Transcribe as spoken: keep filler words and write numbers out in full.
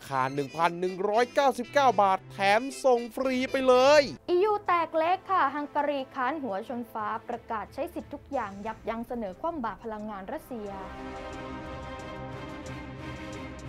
ราคา หนึ่งพันหนึ่งร้อยเก้าสิบเก้า บาทแถมส่งฟรีไปเลย อี ยู แตกเล็กค่ะฮังการีค้านหัวชนฟ้าประกาศใช้สิทธิ์ทุกอย่างยับยั้งเสนอคว่ำบาตรพลังงานรัสเซีย